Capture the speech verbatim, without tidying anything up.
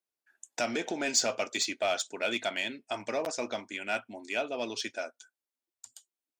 També comença a participar esporàdicament en proves del Campionat Mundial de Velocitat.